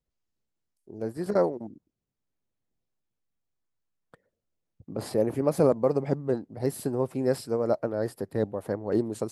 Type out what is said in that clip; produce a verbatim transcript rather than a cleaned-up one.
لذيذة و... بس يعني في مثلا برضه بحب بحس ان هو في ناس اللي هو لا انا عايز تتابع، فاهم؟ هو ايه المسلسل